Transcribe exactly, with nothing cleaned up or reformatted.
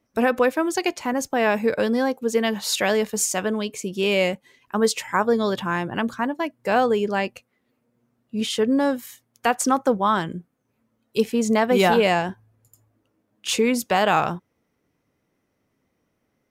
But her boyfriend was like a tennis player who only like was in Australia for seven weeks a year and was traveling all the time. And I'm kind of like, girly, like you shouldn't have, that's not the one. If he's never yeah. here, choose better.